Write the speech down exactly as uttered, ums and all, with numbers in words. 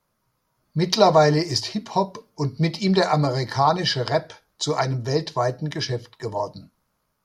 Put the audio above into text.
Mittlerweile ist Hip-Hop und mit ihm der amerikanische Rap zu einem weltweiten Geschäft geworden.